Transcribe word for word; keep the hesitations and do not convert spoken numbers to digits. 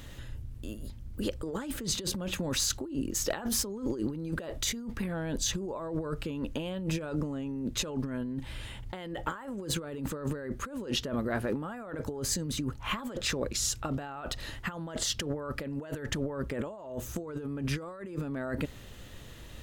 life is just much more squeezed. Absolutely. When you've got two parents who are working and juggling children, and I was writing for a very privileged demographic. My article assumes you have a choice about how much to work and whether to work at all. For the majority of Americans,